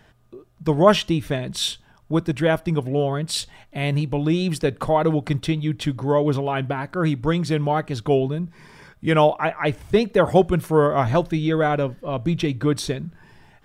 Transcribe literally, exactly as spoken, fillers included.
the rush defense with the drafting of Lawrence, and he believes that Carter will continue to grow as a linebacker. He brings in Marcus Golden. You know, I, I think they're hoping for a healthy year out of uh, B J Goodson.